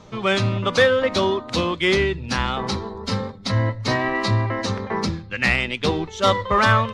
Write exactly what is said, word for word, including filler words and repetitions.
When the billy goat boogie now, the nanny goats up around